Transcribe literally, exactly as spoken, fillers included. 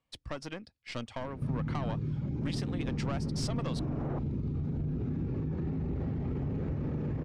President Shuntaro Furukawa recently addressed some of those